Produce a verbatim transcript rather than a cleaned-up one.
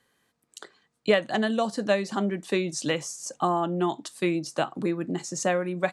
Yeah, and a lot of those one hundred foods lists are not foods that we would necessarily recommend.